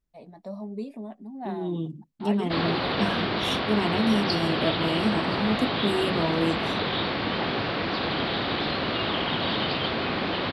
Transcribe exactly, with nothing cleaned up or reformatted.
vậy mà tôi không biết luôn á, đúng Ừ. là ở Nhưng mà điểm này. nhưng mà nói nghe nè, đợt này họ thức khuya rồi